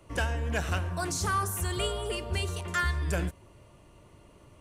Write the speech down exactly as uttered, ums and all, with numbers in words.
deine Hand und schaust so lieb mich an. Dann